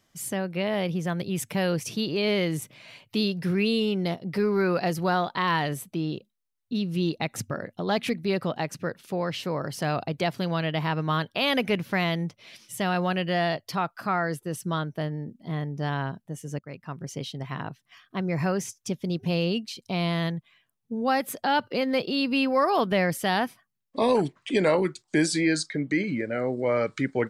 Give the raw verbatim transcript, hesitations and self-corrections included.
So good. He's on the East Coast. He is the green guru as well as the E V expert, electric vehicle expert for sure. So I definitely wanted to have him on, and a good friend. So I wanted to talk cars this month, and and uh, this is a great conversation to have. I'm your host, Tiffany Page, and what's up in the E V world there, Seth? Oh, you know, it's busy as can be. You know, uh, people are